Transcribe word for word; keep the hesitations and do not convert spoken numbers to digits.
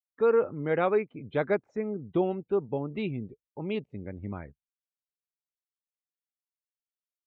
کٔر میواڑٕکۍ جگت سنگھ دوم تہٕ بوُندی ہٕنٛدۍ امید سنگھن حمایت۔